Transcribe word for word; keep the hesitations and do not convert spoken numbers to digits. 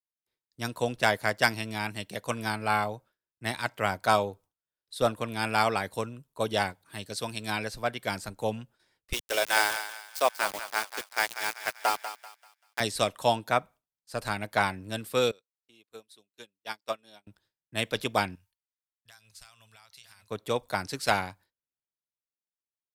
ยังคงจ่ายค่าจ้างแรงงานให้แก่คนงานลาวในอัตราเก่าส่วนคนงานลาวหลายคนก็อยากให้กระทรวงแรงงานและสวัสดิการสังคมพิจารณาสอบหาหนทางขึ้นค่าแรงงานขั้นต่ำให้สอดคล้องกับสถานการณ์เงินเฟ้อที่เพิ่มสูงขึ้นอย่างต่อเนื่องในปัจจุบันดังสาวนมลาวที่หาก็จบการศึกษา